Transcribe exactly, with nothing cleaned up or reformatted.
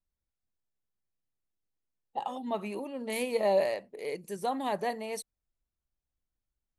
لا، هم بيقولوا ان هي انتظامها ده ان هي